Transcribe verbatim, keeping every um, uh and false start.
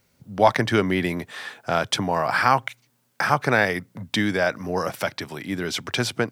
walk into a meeting uh, tomorrow, how how can I do that more effectively, either as a participant